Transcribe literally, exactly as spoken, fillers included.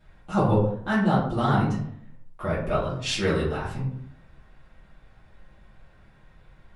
"Oh, I'm not blind," cried Bella, shrilly laughing.